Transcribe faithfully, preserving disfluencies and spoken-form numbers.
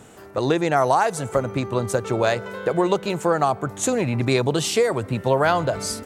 but living our lives in front of people in such a way that we're looking for an opportunity to be able to share with people around us.